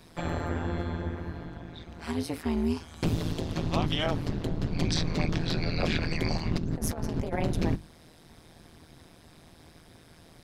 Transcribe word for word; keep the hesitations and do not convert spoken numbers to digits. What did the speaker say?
How did you find me? Love you. Once a month isn't enough anymore. This wasn't the arrangement.